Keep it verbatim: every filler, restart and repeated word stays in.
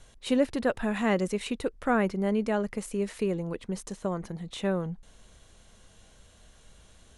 She lifted up her head as if she took pride in any delicacy of feeling which Mister Thornton had shown.